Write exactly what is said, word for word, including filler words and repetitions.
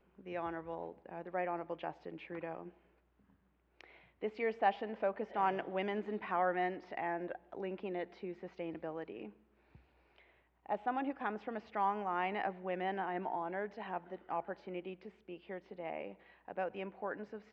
the Honorable, uh, the Right Honorable Justin Trudeau. This year's session focused on women's empowerment and linking it to sustainability. As someone who comes from a strong line of women, I am honored to have the opportunity to speak here today about the importance of